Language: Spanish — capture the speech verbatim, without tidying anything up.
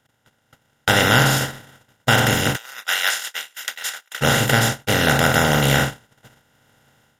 Además, participó en varias expediciones arqueológicas en la Patagonia.